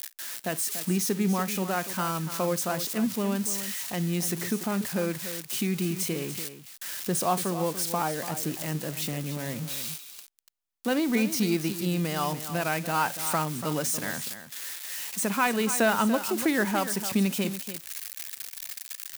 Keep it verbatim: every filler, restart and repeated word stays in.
That's lisabmarshall.com forward slash influence and use the coupon code Q D T. This offer will expire at the end of January. Let me read to you the email that I got from the listener. He said, "Hi, Lisa. I'm looking for your help to communicate